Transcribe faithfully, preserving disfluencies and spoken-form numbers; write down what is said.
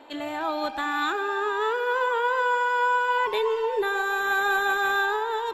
leo ta đến